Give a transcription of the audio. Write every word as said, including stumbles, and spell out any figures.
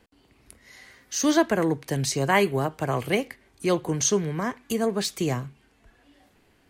S'usa per a l'obtenció d'aigua per al reg i el consum humà i del bestiar.